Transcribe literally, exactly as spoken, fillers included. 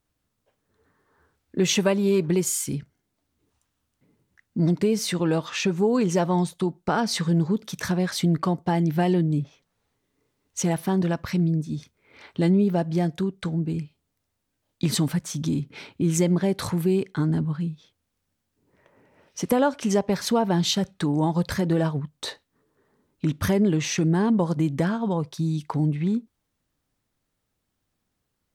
Le chevalier est blessé. Montés sur leurs chevaux, ils avancent au pas sur une route qui traverse une campagne vallonnée. C'est la fin de l'après-midi. La nuit va bientôt tomber. Ils sont fatigués. Ils aimeraient trouver un abri. C'est alors qu'ils aperçoivent un château en retrait de la route. Ils prennent le chemin bordé d'arbres qui y conduit.